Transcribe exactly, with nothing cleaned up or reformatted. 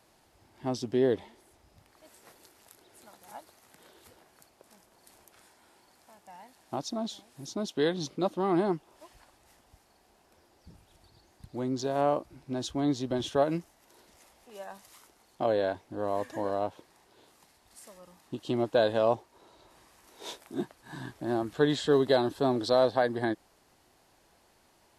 How's the beard? It's, it's not bad. Not bad. That's nice. That's a nice beard. There's nothing wrong with him. Wings out. Nice wings. You been strutting? Yeah. Oh yeah, they're all tore off. Just a little. He came up that hill. And I'm pretty sure we got him filmed because I was hiding behind